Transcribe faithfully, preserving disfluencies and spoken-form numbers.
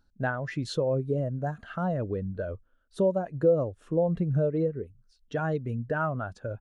Now she saw again that higher window, saw that girl flaunting her earrings, jibing down at her,